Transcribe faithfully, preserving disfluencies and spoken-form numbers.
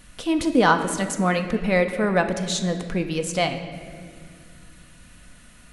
came to the office next morning prepared for a repetition of the previous day.